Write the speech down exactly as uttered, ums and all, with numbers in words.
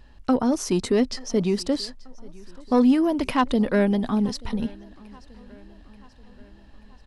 "Oh, I'll see to it," said Eustace, "while you and the captain earn an honest penny."